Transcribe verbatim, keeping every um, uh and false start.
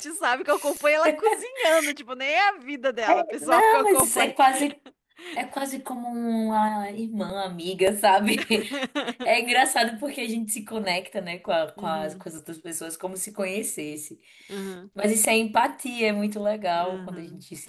sabe? Que eu acompanho ela cozinhando, tipo, nem é a vida dela, pessoal, que eu Não, mas é acompanho. quase, é quase como uma irmã, amiga, sabe? É engraçado porque a gente se conecta, né, com, a- com as, Uhum, com as outras pessoas como se conhecesse. uhum, Mas isso é empatia, é muito legal quando a uhum. gente